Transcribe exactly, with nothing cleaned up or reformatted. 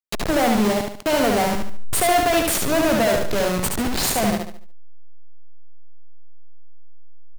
Colombia, Canada, celebrates riverboat days each summer.